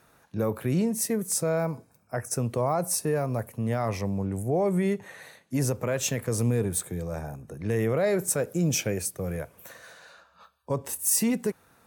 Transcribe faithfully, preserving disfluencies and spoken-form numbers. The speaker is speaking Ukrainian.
Для українців це акцентуація на княжому Львові і заперечення Казимирівської легенди. Для євреїв це інша історія. От ці такі